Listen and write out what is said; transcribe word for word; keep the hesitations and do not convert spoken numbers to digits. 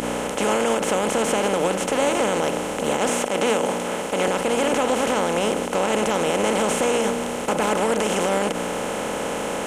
do you want to know what so-and-so said in the woods today? And I'm like, yes, I do. And you're not going to get in trouble for telling me. Go ahead and tell me. And then he'll say a bad word that he learned